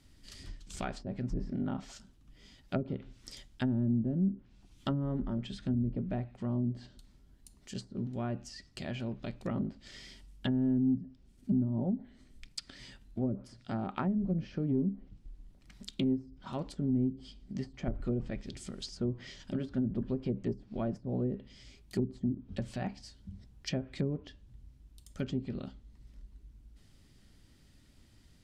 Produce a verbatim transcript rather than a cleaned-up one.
Five seconds is enough. Okay, and then um, I'm just gonna make a background, just a white casual background. And now what uh, I'm gonna show you is how to make this trap code effect at first. So I'm just gonna duplicate this white solid, go to effect, trap code, particular.